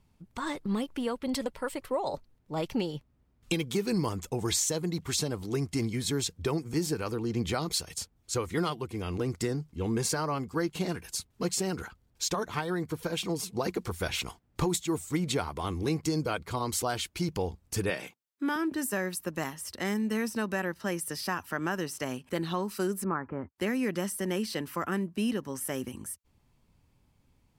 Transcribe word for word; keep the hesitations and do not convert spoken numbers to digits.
but might be open to the perfect role, like me. In a given month, over seventy percent of LinkedIn users don't visit other leading job sites. So if you're not looking on LinkedIn, you'll miss out on great candidates like Sandra. Start hiring professionals like a professional. Post your free job on linkedin dot com slash people today. Mom deserves the best, and there's no better place to shop for Mother's Day than Whole Foods Market. They're your destination for unbeatable savings.